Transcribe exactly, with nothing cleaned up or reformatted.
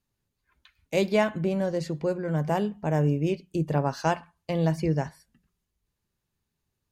Ella vino de su pueblo natal para vivir y trabajar en la ciudad.